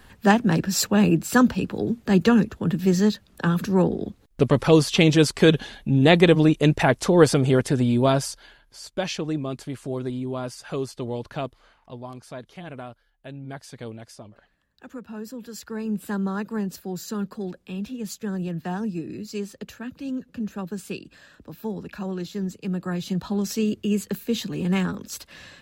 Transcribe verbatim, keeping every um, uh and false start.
That may persuade some people they don't want to visit after all. The proposed changes could negatively impact tourism here to the U S, especially months before the U S hosts the World Cup alongside Canada and Mexico next summer. A proposal to screen some migrants for so-called anti-Australian values is attracting controversy before the Coalition's immigration policy is officially announced.